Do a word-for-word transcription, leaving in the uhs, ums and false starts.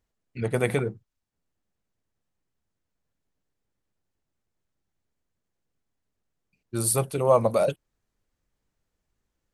ده كده كده. بالظبط، اللي هو ما بقاش.